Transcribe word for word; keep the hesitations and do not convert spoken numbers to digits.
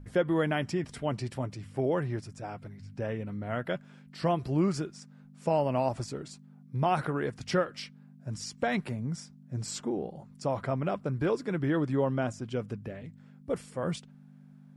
February nineteenth, twenty twenty-four. Here's what's happening today in America. Trump loses, fallen officers, mockery of the church, and spankings in school. It's all coming up. Then Bill's going to be here with your message of the day. But first,